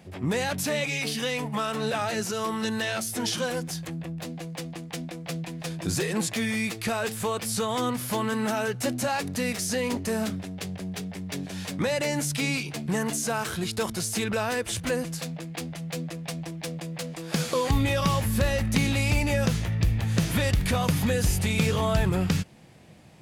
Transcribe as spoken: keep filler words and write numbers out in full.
Mehrtägig ringt man leise um den ersten Schritt. Sind skü kalt vor Zorn, von Inhalte Taktik singt er. Medinski nennt sachlich, doch das Ziel bleibt Split. Um mir auffällt die Linie, Wittkopf misst die Räume.